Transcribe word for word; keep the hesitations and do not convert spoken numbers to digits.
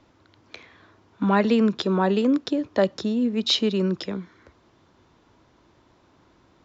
малинки малинки такие вечеринки